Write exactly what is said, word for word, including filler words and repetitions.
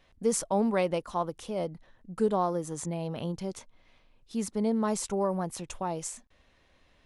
This hombre they call the Kid, Goodall is his name, ain't it? He's been in my store once or twice.